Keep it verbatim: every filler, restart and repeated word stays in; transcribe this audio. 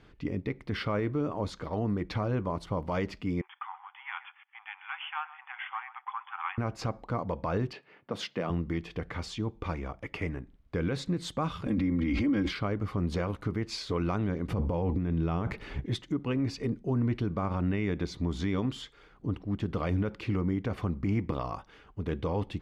Die entdeckte Scheibe aus grauem Metall war zwar weitgehend korrodiert, in den Löchern in der Scheibe konnte Rainer Zapka aber bald das Sternbild der Kassiopeia erkennen. Der Lößnitzbach, in dem die Himmelsscheibe von Serkowitz so lange im Verborgenen lag, ist übrigens in unmittelbarer Nähe des Museums und gute dreihundert Kilometer von Bebra und der dortigen